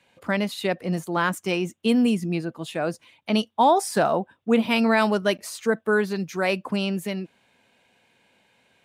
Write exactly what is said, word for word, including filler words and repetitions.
apprenticeship in his last days in these musical shows. And he also would hang around with like strippers and drag queens and